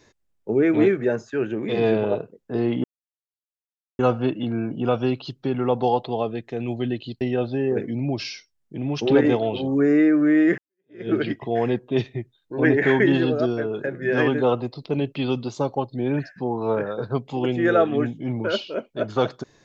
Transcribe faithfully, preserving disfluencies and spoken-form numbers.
Oui, oui, Et, bien sûr, je, oui, je me et, rappelle. et il avait, il, il avait équipé le laboratoire avec un nouvel équipement. Et il y avait Oui, une mouche, une mouche qui l'a oui, dérangé. oui, oui, Et du oui, coup, on était, on oui, était oui, je obligé me rappelle de, très de bien. Il est- regarder tout un épisode de cinquante minutes pour, euh, pour pour tuer une, la mouche. une, une mouche. Exactement.